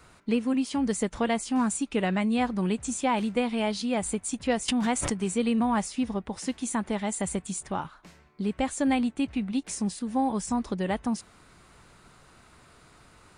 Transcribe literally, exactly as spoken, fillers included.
L'évolution de cette relation ainsi que la manière dont Laetitia Hallyday réagit à cette situation restent des éléments à suivre pour ceux qui s'intéressent à cette histoire. Les personnalités publiques sont souvent au centre de l'attention.